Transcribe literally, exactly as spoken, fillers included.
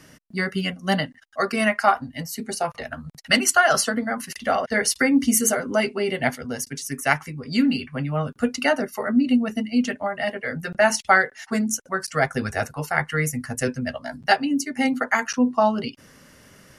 European linen, organic cotton, and super soft denim. Many styles starting around fifty dollars. Their spring pieces are lightweight and effortless, which is exactly what you need when you want to look put together for a meeting with an agent or an editor. The best part, Quince works directly with ethical factories and cuts out the middlemen. That means you're paying for actual quality.